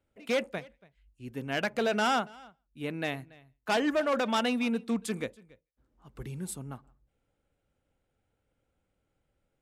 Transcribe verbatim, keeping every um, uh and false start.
கேட்பேன். இது நடக்கலனா என்ன கல்வனோட மனைவின்னு தூற்றுங்க அப்படின்னு சொன்னான்.